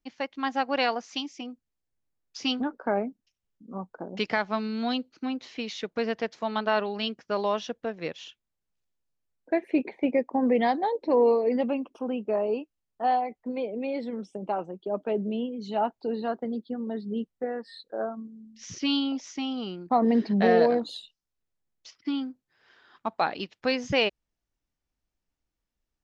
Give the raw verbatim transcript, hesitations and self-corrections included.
efeito mais aguarela, sim, sim. Sim. Ok, ok. Ficava muito, muito fixe. Depois até te vou mandar o link da loja para veres. Ok, fica, fica combinado. Não, estou, ainda bem que te liguei, ah, que me- mesmo sentados aqui ao pé de mim, já, tô, já tenho aqui umas dicas, ahm, Sim, sim. realmente Ah, boas. sim. Opa, e depois é